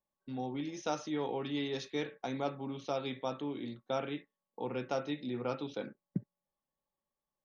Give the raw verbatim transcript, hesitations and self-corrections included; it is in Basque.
Mobilizazio horiei esker, hainbat buruzagi patu hilgarri horretatik libratu zen.